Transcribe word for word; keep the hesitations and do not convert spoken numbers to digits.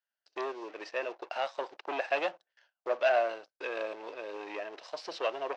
والرسالة وك هاخد كل حاجة وأبقى آآ آآ يعني متخصص وبعدين أروح